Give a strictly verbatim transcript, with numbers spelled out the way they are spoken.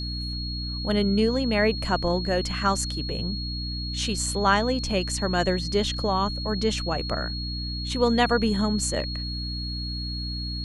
When a newly married couple go to housekeeping, she slyly takes her mother's dishcloth or dish wiper. She will never be homesick.